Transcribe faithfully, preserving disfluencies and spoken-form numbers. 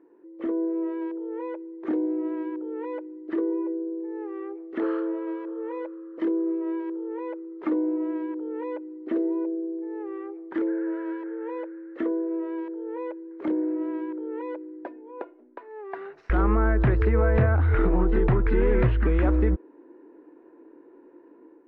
Самая красивая ути-путишка, я в тебе.